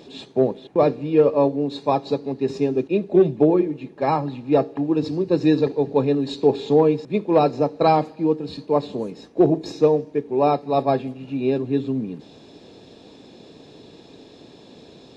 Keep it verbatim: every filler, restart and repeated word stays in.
pontos. Havia alguns fatos acontecendo aqui em comboio de carros, de viaturas, muitas vezes ocorrendo extorsões vinculadas a tráfico e outras situações. Corrupção, peculato, lavagem de dinheiro, resumindo.